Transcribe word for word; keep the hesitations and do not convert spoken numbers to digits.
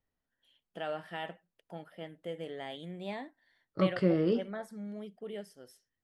trabajar con gente de la India, pero Ok, con temas muy curiosos.